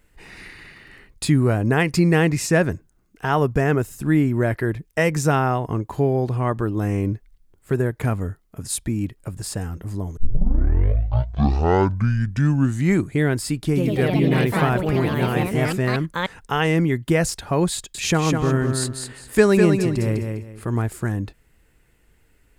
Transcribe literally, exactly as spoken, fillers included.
To uh, nineteen ninety-seven, Alabama three record, Exile on Cold Harbor Lane, for their cover of The Speed of the Sound of Lonely. The How Do You Do review here on C K U W ninety-five point nine F M. I am your guest host, Sean, Sean Burns, Burns, filling, filling in today, in today for my friend